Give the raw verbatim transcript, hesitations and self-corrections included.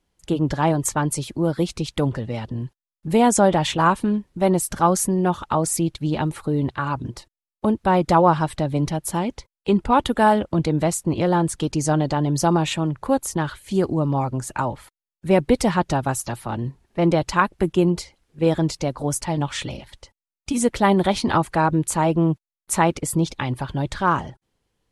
gegen dreiundzwanzig Uhr richtig dunkel werden. Wer soll da schlafen, wenn es draußen noch aussieht wie am frühen Abend? Und bei dauerhafter Winterzeit? In Portugal und im Westen Irlands geht die Sonne dann im Sommer schon kurz nach vier Uhr morgens auf. Wer bitte hat da was davon, wenn der Tag beginnt, während der Großteil noch schläft? Diese kleinen Rechenaufgaben zeigen, Zeit ist nicht einfach neutral.